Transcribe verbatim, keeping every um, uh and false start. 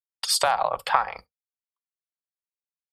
style of tying.